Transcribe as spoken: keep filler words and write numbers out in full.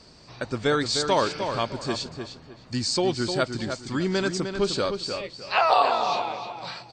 At the very start of competition, these soldiers have to do three minutes of push-ups